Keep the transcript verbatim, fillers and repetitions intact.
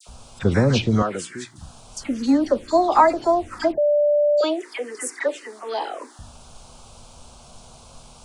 The Vanity Article. To view the full article, click the link in the description below.